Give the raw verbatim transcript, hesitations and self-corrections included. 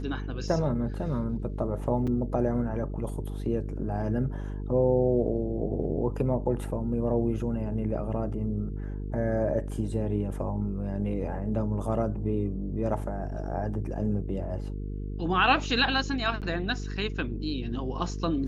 احنا بس. تماما تماما بالطبع، فهم مطلعون على كل خصوصيات العالم، و- وكما قلت فهم يروجون يعني لأغراضهم آه، التجارية، فهم يعني عندهم الغرض ب- برفع عدد المبيعات. وما اعرفش، لا لا ثانيه واحده، يعني الناس خايفه من ايه؟ يعني هو اصلا